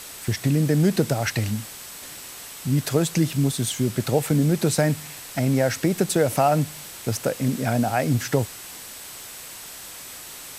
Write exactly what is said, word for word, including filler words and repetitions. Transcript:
für stillende Mütter darstellen. Wie tröstlich muss es für betroffene Mütter sein, ein Jahr später zu erfahren, dass der mRNA-Impfstoff